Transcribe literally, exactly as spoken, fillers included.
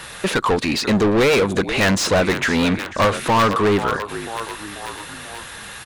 difficulties in the way of the Pan-Slavic dream are far graver.